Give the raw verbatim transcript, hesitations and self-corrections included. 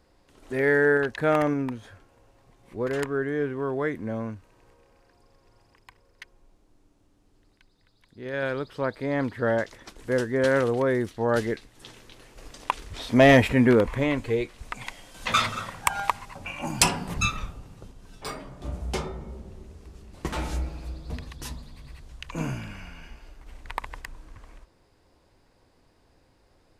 There comes whatever it is we're waiting on. Yeah, it looks like Amtrak. Better get out of the way before I get smashed into a pancake.